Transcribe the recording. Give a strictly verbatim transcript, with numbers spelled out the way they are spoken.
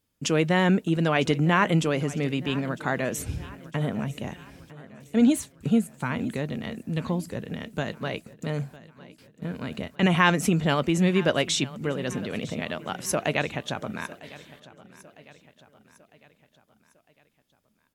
enjoy them, even though I did not enjoy his movie Being the Ricardos. I didn't like it. I mean, he's he's fine, good in it. Nicole's good in it, but like, eh, I don't like it. And I haven't seen Penelope's movie, but like, she really doesn't do anything I don't love. So I got to catch up on that.